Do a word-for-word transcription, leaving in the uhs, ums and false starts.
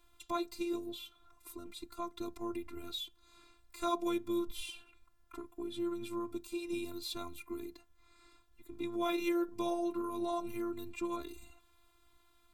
spiked heels, flimsy cocktail party dress, cowboy boots, turquoise earrings for a bikini, and it sounds great. You can be white-haired, bald, or a long hair and enjoy.